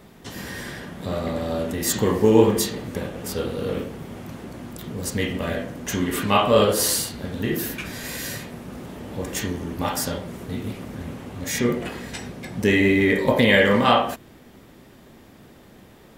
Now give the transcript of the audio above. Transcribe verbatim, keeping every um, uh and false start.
Uh, the scoreboard that uh, was made by Chewy Mappers, I believe, or Chewy Maxa, maybe, I'm not sure. The OpenAIRO map